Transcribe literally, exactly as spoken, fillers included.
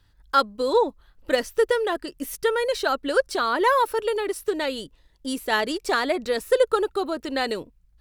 అబ్బో, ప్రస్తుతం నాకు ఇష్టమైన షాప్లో చాలా ఆఫర్లు నడుస్తున్నాయి. ఈసారి చాలా డ్రెస్సులు కొనుక్కోబోతున్నాను.